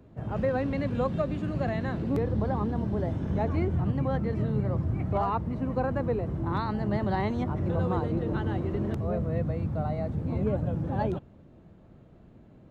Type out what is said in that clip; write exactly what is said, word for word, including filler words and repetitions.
अबे भाई मैंने ब्लॉग तो अभी शुरू करा है ना। देर तो बोला हमने बोला है। क्या चीज़? हमने बोला देर से शुरू करो। तो आपने शुरू करा था पहले? हाँ हमने, मैंने बुलाया नहीं है। आपकी मम्मा आ गई। ओए भाई कढ़ाई आ चुकी है।